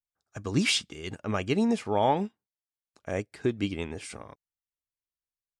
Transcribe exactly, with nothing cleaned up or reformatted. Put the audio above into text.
I believe she did. Am I getting this wrong? I could be getting this wrong.